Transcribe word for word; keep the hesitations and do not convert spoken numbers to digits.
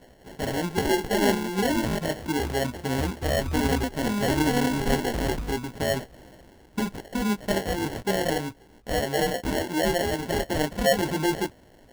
And this is a little bit of the event and doing the kind of memory and the actual because he couldn't understand and that was a basic